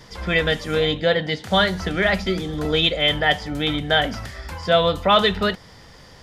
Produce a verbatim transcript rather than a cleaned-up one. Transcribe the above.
It's pretty much really good at this point, so we're actually in the lead, and that's really nice. So we'll probably put